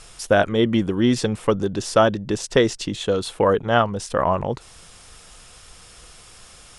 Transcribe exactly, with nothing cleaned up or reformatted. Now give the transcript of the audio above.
That may be the reason for the decided distaste he shows for it now, Mister Arnold.